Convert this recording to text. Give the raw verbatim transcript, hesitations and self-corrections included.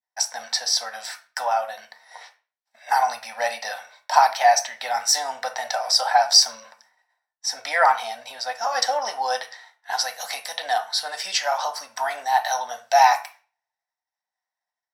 ask them to sort of go out and not only be ready to podcast or get on Zoom, but then to also have some some beer on hand. And he was like, oh, I totally would. And I was like, okay, good to know. So in the future, I'll hopefully bring that element back